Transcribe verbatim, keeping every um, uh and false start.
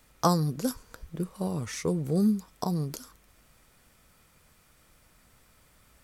ande, du har så vond ande.